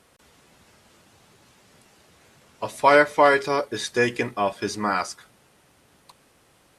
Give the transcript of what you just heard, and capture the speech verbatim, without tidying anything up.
A firefighter is taking off his mask.